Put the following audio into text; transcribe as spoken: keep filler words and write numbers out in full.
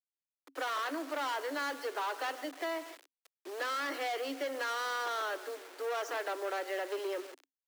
ਭਰਾ ਨੂੰ ਭਰਾ ਦੇ ਨਾਲ ਜੁਦਾ ਕਰ ਦਿੱਤਾ ਹੈ। ਨਾ ਹੈਰੀ ਤੇ ਨਾ ਦੂਆ ਸਾਡਾ ਮੁੰਡਾ ਜਿਹੜਾ ਵਿਲੀਅਮ